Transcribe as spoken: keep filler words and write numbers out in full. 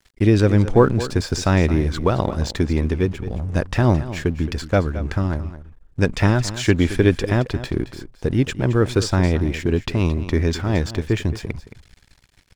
It is of importance to society as well as to the individual that talent should be discovered in time, that tasks should be fitted to aptitudes that each member of society should attain to his highest efficiency.